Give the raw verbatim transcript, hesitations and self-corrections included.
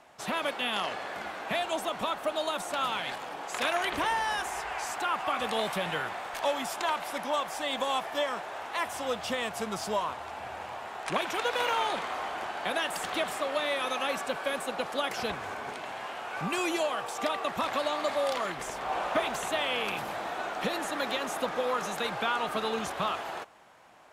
Have it now. Handles the puck from the left side. Centering pass. Stopped by the goaltender. Oh, he snaps the glove save off there. Excellent chance in the slot. Right to the middle. And that skips away on a nice defensive deflection. New York's got the puck along the boards. Big save. Pins him against the boards as they battle for the loose puck.